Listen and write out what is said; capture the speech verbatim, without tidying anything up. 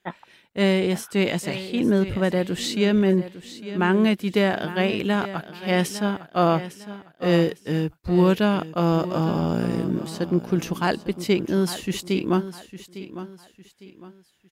Øh, jeg er altså helt med på, hvad det er, du siger, men mange af de der regler og kasser og øh, øh, burder og, og øh, sådan kulturelt betingede systemer,